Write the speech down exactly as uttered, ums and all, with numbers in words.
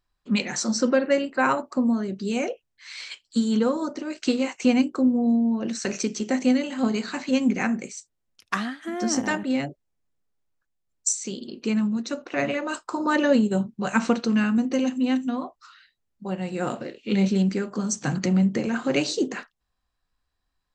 Mira, son súper delicados como de piel. Y lo otro es que ellas tienen como, los salchichitas tienen las orejas bien grandes. Entonces Ah, también, sí, tienen muchos problemas como al oído. Bueno, afortunadamente las mías no. Bueno, yo les limpio constantemente las orejitas.